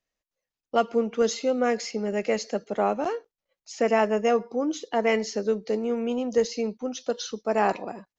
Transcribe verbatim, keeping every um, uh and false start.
La puntuació màxima d'aquesta prova serà de deu punts havent-se d'obtenir un mínim de cinc punts per superar-la.